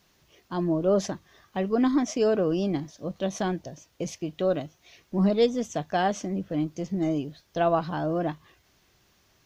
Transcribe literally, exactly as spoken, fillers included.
amorosa. Algunas han sido heroínas, otras santas, escritoras, mujeres destacadas en diferentes medios, trabajadora,